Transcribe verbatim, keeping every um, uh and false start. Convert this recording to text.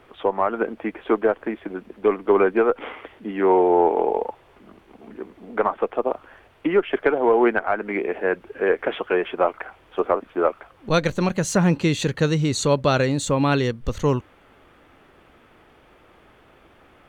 soomaalida intii kasoo gaartay sida dowlad goboleedyada iyo ganacsatada iyo shirkadaha waaweyn caalamiga ahayd ee ka shaqeeya shidaalka soo saarista shidaalka. Waa gartay marka sahankii shirkadihii soo baaray in Soomaaliya petrol